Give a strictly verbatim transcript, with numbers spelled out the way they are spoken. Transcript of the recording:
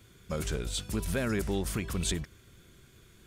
motors with variable frequency